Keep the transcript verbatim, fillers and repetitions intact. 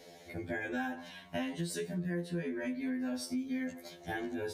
compare that, and just to compare to a regular Dusty here, I'm going to